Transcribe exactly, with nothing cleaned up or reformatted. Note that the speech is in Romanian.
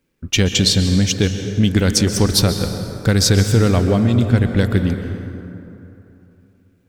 ceea ce se numește migrație forțată, care se referă la oamenii care pleacă din